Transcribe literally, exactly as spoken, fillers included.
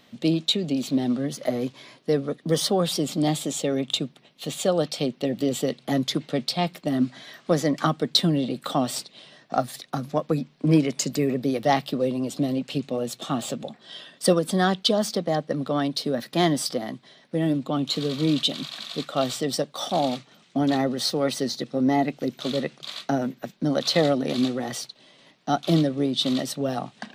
be to these members, A, the resources necessary to facilitate their visit and to protect them was an opportunity cost of, of what we needed to do to be evacuating as many people as possible. So it's not just about them going to Afghanistan. We don't even going to the region because there's a call on our resources diplomatically, politically, uh, militarily, and the rest uh, in the region as well.